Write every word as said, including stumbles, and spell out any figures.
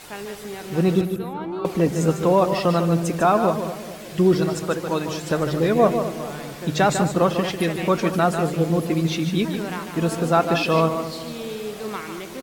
Вони йдуть за те, що нам не цікаво, дуже нас переконують, що це важливо, і часом трошечки хочуть нас розвернути в інший бік і розказати, що